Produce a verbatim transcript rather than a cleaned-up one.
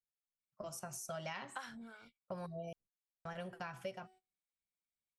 cosas solas, Ajá. como de tomar un café,